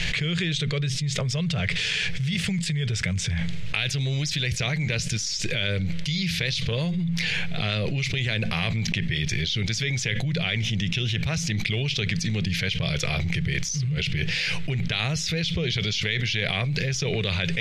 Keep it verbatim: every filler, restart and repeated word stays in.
Kirche ist der Gottesdienst am Sonntag. Wie funktioniert das Ganze? Also man muss vielleicht sagen, dass das äh, die Vesper äh, ursprünglich ein Abendgebet ist und deswegen sehr gut eigentlich in die Kirche passt. Im Kloster gibt es immer die Vesper als Abendgebet zum Beispiel. Und das Vesper ist ja das schwäbische Abendessen oder halt